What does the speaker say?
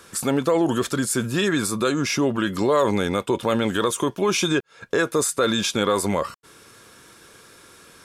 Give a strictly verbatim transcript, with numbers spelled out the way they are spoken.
На Металлургов тридцать девять задающий облик главной на тот момент городской площади – это столичный размах.